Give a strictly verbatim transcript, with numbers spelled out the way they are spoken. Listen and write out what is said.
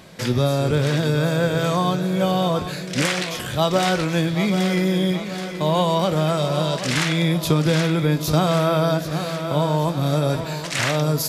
بر آن یار یک خبر نمی آرد، بی تو دل به تن آمد از